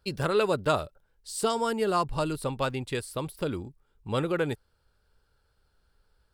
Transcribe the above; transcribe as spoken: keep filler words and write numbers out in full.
ఈ ధరల వద్ద సామాన్య లాభాలు సంపాదించే సంస్థలు మనుగడ